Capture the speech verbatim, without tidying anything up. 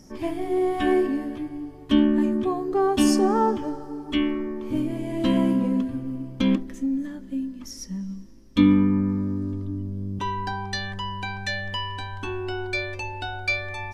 Hey you, I won't go solo. Hey you, cause I'm loving you so.